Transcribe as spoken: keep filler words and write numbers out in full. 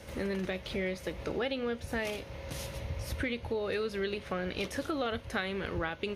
And then back here is like the wedding website. It's pretty cool. It was really fun. It took a lot of time wrapping